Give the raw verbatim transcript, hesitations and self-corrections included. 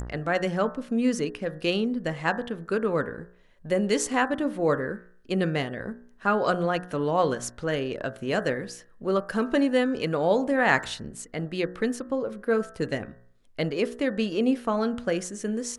and by the help of music have gained the habit of good order, then this habit of order, in a manner, how unlike the lawless play of the others, will accompany them in all their actions and be a principle of growth to them. And if there be any fallen places in the